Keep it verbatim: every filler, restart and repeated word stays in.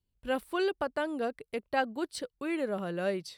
प्रफुल्ल पतंगक एकटा गुच्छ उड़ि रहल अछि।